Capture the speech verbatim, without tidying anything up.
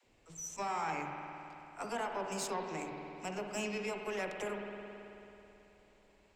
Fine. अगर आप अपनी शॉप में मतलब कहीं भी, भी आपको लैपटॉप